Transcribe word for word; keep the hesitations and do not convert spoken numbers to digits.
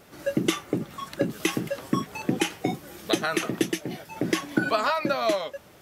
Bajando. ¡Bajando!